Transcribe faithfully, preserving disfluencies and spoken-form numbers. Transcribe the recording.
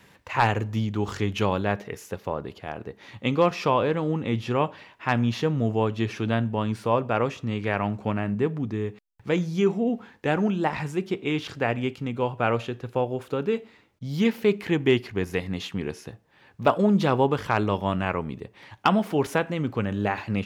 تردید و خجالت استفاده کرده. انگار شاعر اون اجرا همیشه مواجه شدن با این سوال براش نگران کننده بوده و یهو در اون لحظه که عشق در یک نگاه براش اتفاق افتاده یه فکر بکر به ذهنش میرسه و اون جواب خلاقانه رو میده، اما فرصت نمیکنه لحنش